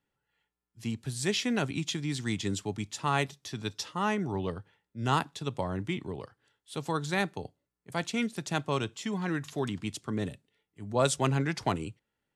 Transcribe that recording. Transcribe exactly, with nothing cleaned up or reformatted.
The position of each of these regions will be tied to the time ruler, not to the bar and beat ruler. So for example, if I change the tempo to two hundred forty beats per minute, it was one hundred twenty,